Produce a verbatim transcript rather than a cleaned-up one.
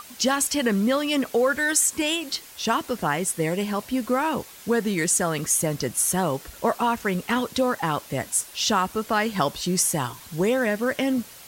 Just hit a million orders stage? Shopify's there to help you grow. Whether you're selling scented soap or offering outdoor outfits, Shopify helps you sell. Wherever and